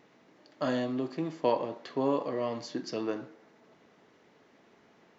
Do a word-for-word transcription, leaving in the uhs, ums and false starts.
I Am looking For A Tour around Switzerland